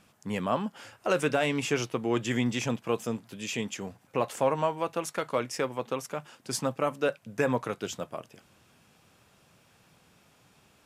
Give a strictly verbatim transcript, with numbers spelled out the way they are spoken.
nie mam, ale wydaje mi się, że to było dziewięćdziesiąt procent do dziesięciu. Platforma Obywatelska, Koalicja Obywatelska to jest naprawdę demokratyczna partia.